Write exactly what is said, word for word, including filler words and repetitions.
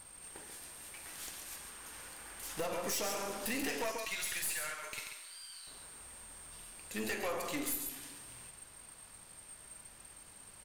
Dá para puxar trinta e quatro quilos com esse arco aqui. trinta e quatro quilos.